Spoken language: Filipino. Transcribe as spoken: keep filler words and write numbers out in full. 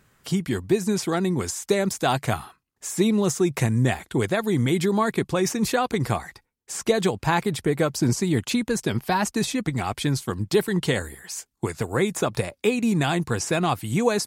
Keep your business running with Stamps dot com. Seamlessly connect with every major marketplace and shopping cart. Schedule package pickups and see your cheapest and fastest shipping options from different carriers. With rates up to eighty-nine percent off U S